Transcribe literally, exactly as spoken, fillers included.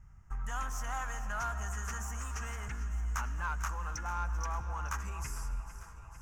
Don't share it, no, cause it's a secret. I'm not gonna lie, girl, I want a piece.